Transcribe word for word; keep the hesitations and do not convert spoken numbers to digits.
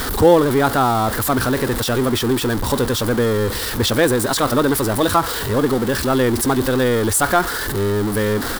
כל רביעיית ההתקפה מחלקת את השערים והבישולים שלהם פחות או יותר שווה בשווה, זה אשכרה, אתה לא יודע מאיפה זה יבוא לך. אודגור בדרך כלל נצמד יותר לסאקה,